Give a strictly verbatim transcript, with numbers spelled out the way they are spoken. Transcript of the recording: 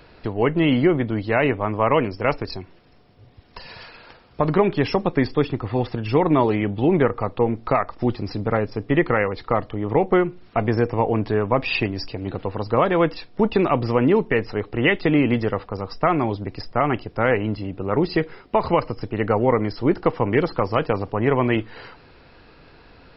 Сегодня ее веду я, Иван Воронин. Здравствуйте. Под громкие шепоты источников Wall Street Journal и Bloomberg о том, как Путин собирается перекраивать карту Европы, а без этого он-то вообще ни с кем не готов разговаривать, Путин обзвонил пять своих приятелей, лидеров Казахстана, Узбекистана, Китая, Индии и Беларуси, похвастаться переговорами с Виткофом и рассказать о запланированной